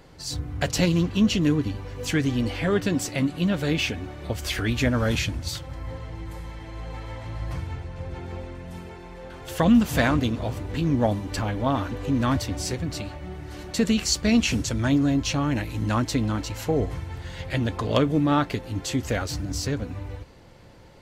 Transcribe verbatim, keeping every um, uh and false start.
attaining ingenuity through the inheritance and innovation of three generations. From the founding of Pingrong, Taiwan in nineteen seventy, to the expansion to mainland China in nineteen ninety-four, and the global market in two thousand seven,